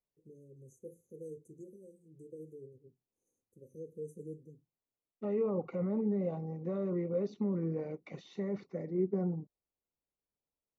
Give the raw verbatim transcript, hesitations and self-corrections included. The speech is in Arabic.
مشروع حاجة كبيرة دي برضه تبقى حاجة كويسة جدا. أيوة، وكمان يعني ده بيبقى اسمه الكشاف تقريبا.